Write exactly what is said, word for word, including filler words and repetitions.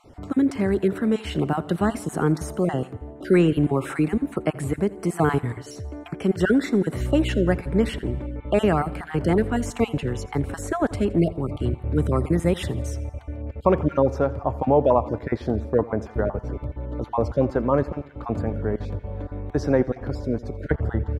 Complimentary information about devices on display, creating more freedom for exhibit designers. In conjunction with facial recognition, A R can identify strangers and facilitate networking with organizations. Sonic and Delta offer mobile applications for augmented reality, as well as content management and content creation. This enables customers to quickly